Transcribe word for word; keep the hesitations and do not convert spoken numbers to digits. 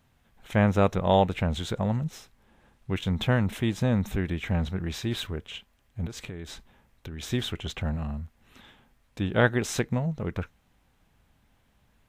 fans out to all the transducer elements, which in turn feeds in through the transmit-receive switch. In this case, the receive switch is turned on. The aggregate signal that we